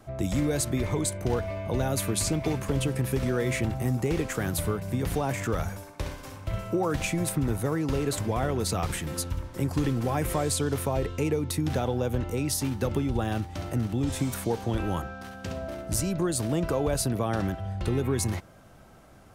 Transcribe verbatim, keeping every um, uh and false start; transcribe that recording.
The U S B host port allows for simple printer configuration and data transfer via flash drive. Or choose from the very latest wireless options, including Wi-Fi certified eight oh two dot eleven A C W LAN and Bluetooth four point one. Zebra's Link O S environment delivers an